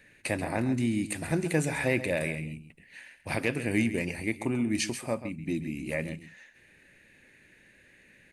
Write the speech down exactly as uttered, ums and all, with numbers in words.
كان عندي كان عندي كذا حاجة يعني، وحاجات غريبة يعني، حاجات كل اللي بيشوفها بي بي بي يعني.